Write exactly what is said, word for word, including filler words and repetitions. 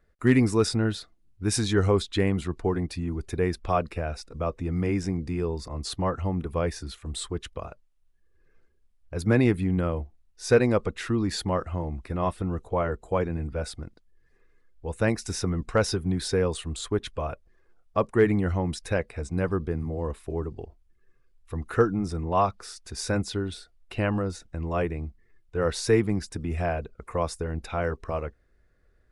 Greetings, listeners. This is your host, James, reporting to you with today's podcast about the amazing deals on smart home devices from SwitchBot. As many of you know, setting up a truly smart home can often require quite an investment. Well, thanks to some impressive new sales from SwitchBot, upgrading your home's tech has never been more affordable. From curtains and locks to sensors, cameras, and lighting, there are savings to be had across their entire product.